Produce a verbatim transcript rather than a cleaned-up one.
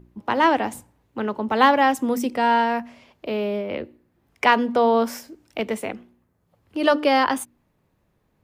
palabras. Bueno, con palabras, música, eh, cantos, etcétera. Y lo que